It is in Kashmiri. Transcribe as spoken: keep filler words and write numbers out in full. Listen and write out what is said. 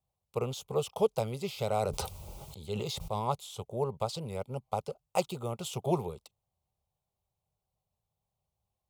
پرنسپلس کھوٚت تمہ وز شرارت ییٚلہ أسۍ پانژھ سکول بسہٕ نیرنہٕ پتہٕ اکہ گٲنٛٹہٕ سکول وٲتۍ۔